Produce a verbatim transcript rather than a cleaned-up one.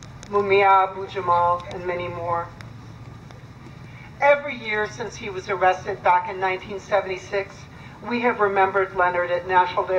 Mumia Abu-Jamal, and many more. Every year since he was arrested back in nineteen seventy-six, we have remembered Leonard at National Day